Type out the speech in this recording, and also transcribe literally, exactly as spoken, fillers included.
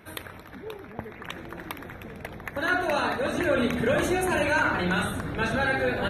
この後はよじより黒石寄されがあります。今しばらく